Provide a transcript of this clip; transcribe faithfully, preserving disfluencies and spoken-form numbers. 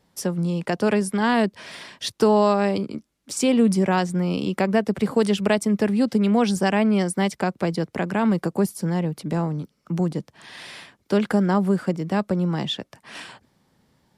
в ней, которые знают, что все люди разные, и когда ты приходишь брать интервью, ты не можешь заранее знать, как пойдет программа и какой сценарий у тебя будет. Только на выходе, да, понимаешь это.